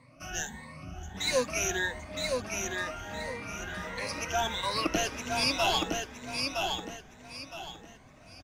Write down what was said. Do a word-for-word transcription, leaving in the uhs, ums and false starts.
Neogator, Neogator, Neogator. It's become a little bit, become a little bit, become a little bit.